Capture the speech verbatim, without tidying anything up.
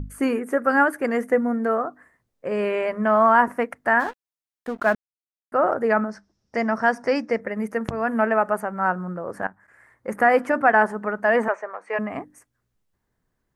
Sí, supongamos que en este mundo eh, no afecta tu cambio, digamos, te enojaste y te prendiste en fuego, no le va a pasar nada al mundo. O sea, está hecho para soportar esas emociones.